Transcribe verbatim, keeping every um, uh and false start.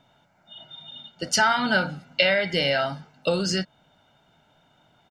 The town of Airedale owes its